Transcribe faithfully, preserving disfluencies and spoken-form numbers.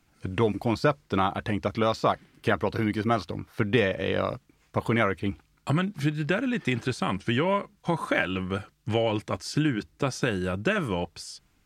De koncepterna är tänkt att lösa kan jag prata hur mycket som helst om. För det är jag passionerad kring. Ja, men för det där är lite intressant. För jag har själv valt att sluta säga DevOps